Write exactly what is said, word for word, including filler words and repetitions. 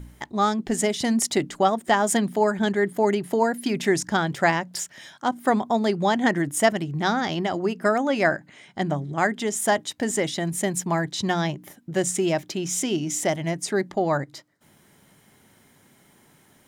Long positions to twelve thousand four hundred forty-four futures contracts, up from only one hundred seventy-nine a week earlier, and the largest such position since March ninth, the C F T C said in its report.